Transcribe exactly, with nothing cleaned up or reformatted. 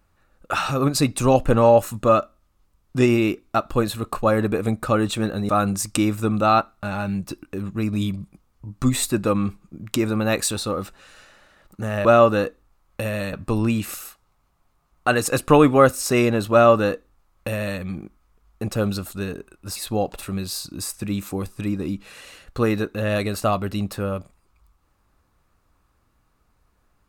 I wouldn't say dropping off, but they at points required a bit of encouragement, and the fans gave them that, and it really boosted them, gave them an extra sort of uh, well that uh, belief. And it's it's probably worth saying as well that um, in terms of the, the swapped from his, his three four three that he played uh, against Aberdeen to a